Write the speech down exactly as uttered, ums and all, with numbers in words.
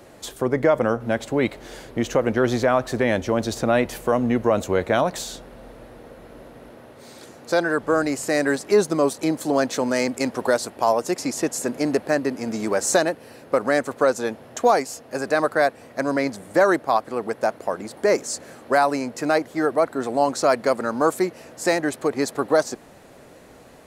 for the governor next week. News twelve New Jersey's Alex Sedan joins us tonight from New Brunswick. Alex? Senator Bernie Sanders is the most influential name in progressive politics. He sits as an independent in the U S Senate, but ran for president twice as a Democrat and remains very popular with that party's base. Rallying tonight here at Rutgers alongside Governor Murphy, Sanders put his progressive